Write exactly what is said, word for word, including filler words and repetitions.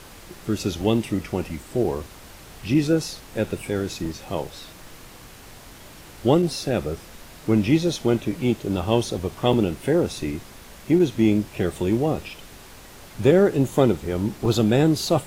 Verses one through twenty-four, Jesus at the Pharisee's house. One Sabbath, when Jesus went to eat in the house of a prominent Pharisee, he was being carefully watched. There in front of him was a man suffering